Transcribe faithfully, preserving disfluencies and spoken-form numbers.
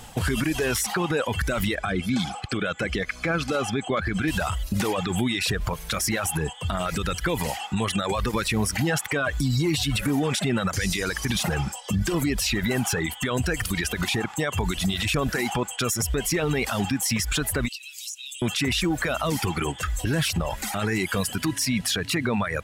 Hybrydę Skodę Octavia I V, która tak jak każda zwykła hybryda doładowuje się podczas jazdy, a dodatkowo można ładować ją z gniazdka i jeździć wyłącznie na napędzie elektrycznym. Dowiedz się więcej w piątek, dwudziestego sierpnia po godzinie dziesiątej podczas specjalnej audycji z przedstawicielami Ciesiłka Auto Group, Leszno, Aleje Konstytucji trzeciego maja.